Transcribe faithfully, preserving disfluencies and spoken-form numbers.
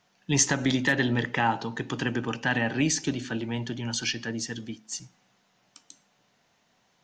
L'instabilità del mercato, che potrebbe portare al rischio di fallimento di una società di servizi.